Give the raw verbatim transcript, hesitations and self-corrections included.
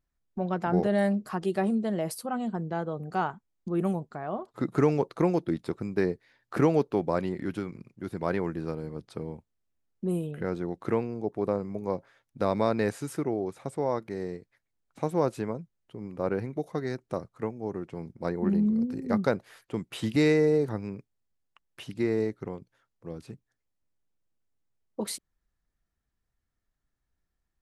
뭔가 뭐 남들은 가기가 힘든 레스토랑에 간다던가 뭐 이런 건가요? 그, 그런 것 그런 것도 있죠. 근데 그런 것도 많이 요즘 요새 많이 올리잖아요, 맞죠? 네. 그래가지고 그런 것보다는 뭔가 나만의 스스로 사소하게 사소하지만 좀 나를 행복하게 했다 그런 거를 좀 많이 올린 것 같아요. 음, 약간 좀 비계 강 비계 그런 뭐라 하지? 혹시